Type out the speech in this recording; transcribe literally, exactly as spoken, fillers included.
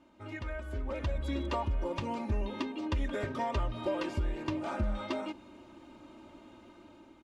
When they think doctor don't know, if they call them poison.